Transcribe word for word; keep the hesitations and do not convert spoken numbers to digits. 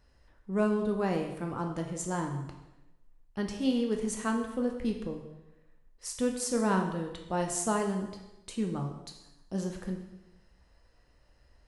rolled away from under his land, and he, with his handful of people, stood surrounded by a silent tumult as of con